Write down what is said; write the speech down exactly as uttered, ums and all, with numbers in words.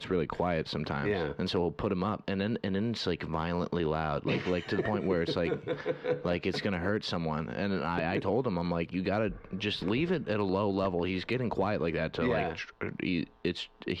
it's really quiet sometimes. Yeah. And so we'll put them up, and then and then it's like violently loud, like like to the point where it's like like it's gonna hurt someone. And I, I told him, I'm like, you gotta just leave it at a low level. He's getting quiet like that to yeah. like tr- he, it's.